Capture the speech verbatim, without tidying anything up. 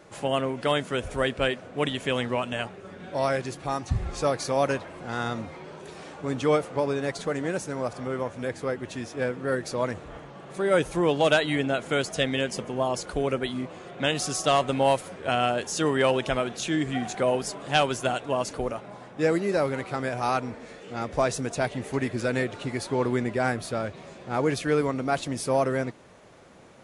Final, going for a three-peat, what are you feeling right now? Oh, yeah, just pumped, so excited. Um, we'll enjoy it for probably the next twenty minutes and then we'll have to move on for next week, which is yeah, very exciting. Freo threw a lot at you in that first ten minutes of the last quarter, but you managed to starve them off. Uh, Cyril Rioli came up with two huge goals. How was that last quarter? Yeah, we knew they were going to come out hard and uh, play some attacking footy because they needed to kick a score to win the game. So uh, we just really wanted to match them inside around the